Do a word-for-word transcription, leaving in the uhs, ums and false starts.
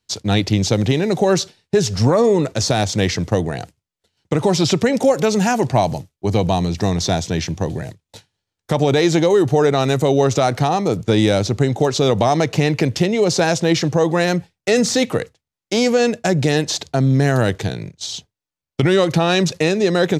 nineteen seventeen, and of course, his drone assassination program. But of course, the Supreme Court doesn't have a problem with Obama's drone assassination program. A couple of days ago, we reported on Infowars dot com that the uh, Supreme Court said Obama can continue assassination program in secret, even against Americans. The New York Times and the American